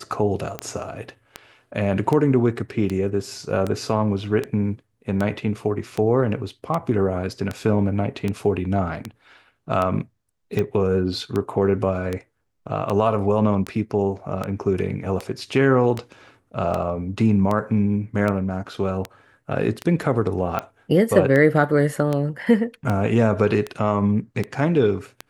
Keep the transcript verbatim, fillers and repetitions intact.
cold outside. And according to Wikipedia, this uh, this song was written in nineteen forty-four and it was popularized in a film in nineteen forty-nine. Um, it was recorded by uh, a lot of well-known people, uh, including Ella Fitzgerald, um, Dean Martin, Marilyn Maxwell. Uh, it's been covered a lot, Yeah, it's a but very popular song. uh, yeah, but it um it kind of